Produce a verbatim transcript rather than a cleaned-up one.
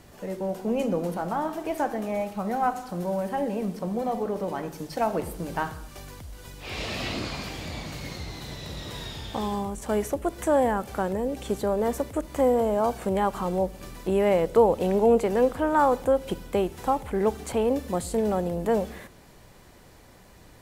그리고 공인노무사나 회계사 등의 경영학 전공을 살린 전문업으로도 많이 진출하고 있습니다. 어, 저희 소프트웨어학과는 기존의 소프트웨어 분야 과목 이외에도 인공지능, 클라우드, 빅데이터, 블록체인, 머신러닝 등